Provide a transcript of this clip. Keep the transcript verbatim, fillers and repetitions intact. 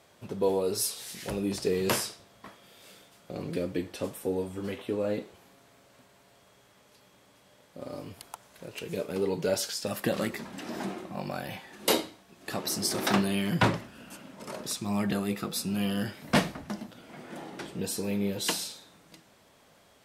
the boas one of these days. Um, got a big tub full of vermiculite. Um, actually got my little desk stuff, got like all my cups and stuff in there, smaller deli cups in there, miscellaneous